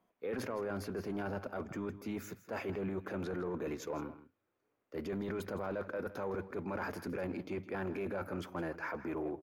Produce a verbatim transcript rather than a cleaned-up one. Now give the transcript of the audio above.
ኤርትራውያን ስደተኛታት ኣብ ጅቡቲ ፍታሕ ይደልዩ ከም ዘለዎ ገሊጾም ተጀሚሩ ዝተባሃለ ቀጥታዊ ርክብ መራሕቲ ትግራይን ኢትዮጵያን ጌጋ ከም ዝኾነ ተሓቢሩ